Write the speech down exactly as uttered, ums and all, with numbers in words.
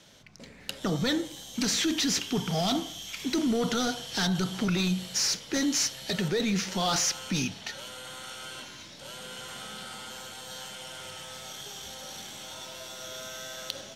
Now when the switch is put on, the motor and the pulley spins at a very fast speed.